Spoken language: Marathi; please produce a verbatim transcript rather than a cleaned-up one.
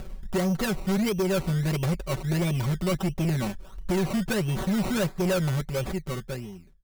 त्यांच्या सूर्यदेवासंदर्भात असलेल्या महत्वाची तुलना तुळशीच्या विष्णूशी असलेल्या महत्वाशी करता येईल.